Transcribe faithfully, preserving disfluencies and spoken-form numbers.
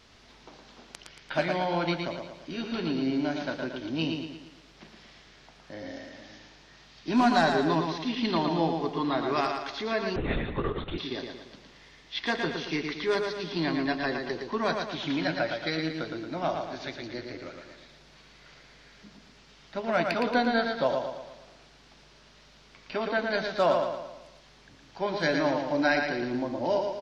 過料理というふうに言いましたときに、えー、今なるの月日の思うことなるは、口は人間心月日やと。しかと聞け、口は月日が皆借りて、心は月日皆借しているというのが先に出ているわけです。ところが経典ですと、経典ですと、今世の行いというものを